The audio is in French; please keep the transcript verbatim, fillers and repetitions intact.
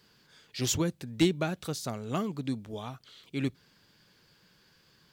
Je souhaite débattre sans langue de bois et le